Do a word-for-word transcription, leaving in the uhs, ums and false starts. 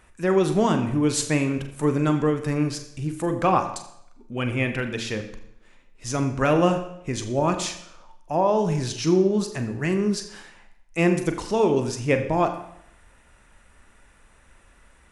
There was one who was famed for the number of things he forgot when he entered the ship. His umbrella, his watch, all his jewels and rings, and the clothes he had bought